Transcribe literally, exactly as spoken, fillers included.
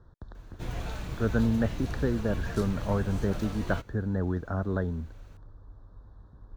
Roedden ni'n methu creu fersiwn a oedd yn debyg i bapur newydd ar-lein.